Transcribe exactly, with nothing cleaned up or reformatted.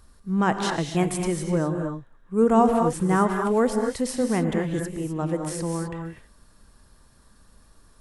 Much against his will, Rudolph was now forced to surrender his beloved sword.